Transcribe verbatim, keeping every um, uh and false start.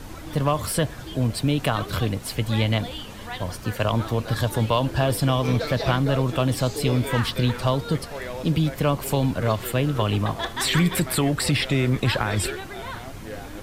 erwachsen und mehr Geld können zu verdienen. Was die Verantwortlichen vom Bahnpersonal und der Pendlerorganisation vom Streit halten, im Beitrag von Raphael Wallimann. Das Schweizer Zugsystem ist eins